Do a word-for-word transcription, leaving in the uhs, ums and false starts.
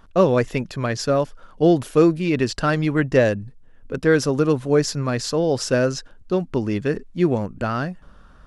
Oh, I think to myself, old fogey, it is time you were dead. But there is a little voice in my soul says, don't believe it, you won't die.